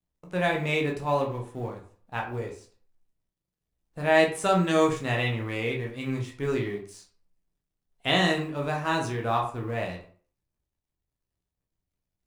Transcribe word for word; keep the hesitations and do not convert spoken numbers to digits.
that I had made a tolerable fourth, at whist. That I had some notion, at any rate, of English billiards, and of a hazard off the red.